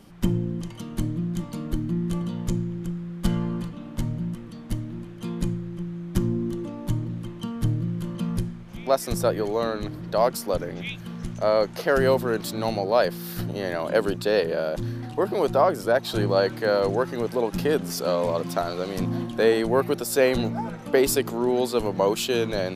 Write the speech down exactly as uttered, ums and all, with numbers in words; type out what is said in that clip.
Lessons that you'll learn dog sledding uh, carry over into normal life, you know, every day. Uh, working with dogs is actually like uh, working with little kids uh, a lot of times. I mean, they work with the same basic rules of emotion and